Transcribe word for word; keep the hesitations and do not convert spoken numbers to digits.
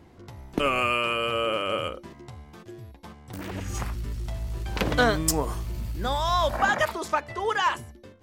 Uh. ¡No! ¡Paga tus facturas!